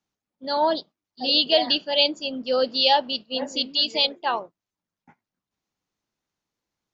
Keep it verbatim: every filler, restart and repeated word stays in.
No legal difference in Georgia between cities and towns.